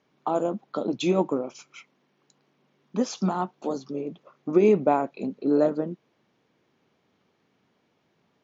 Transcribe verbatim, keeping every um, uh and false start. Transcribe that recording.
Arab geographer. This map was made way back in eleven